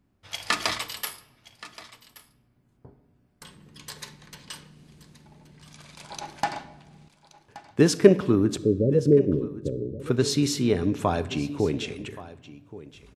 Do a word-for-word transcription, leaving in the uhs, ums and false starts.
This concludes for the C C M five G coin changer.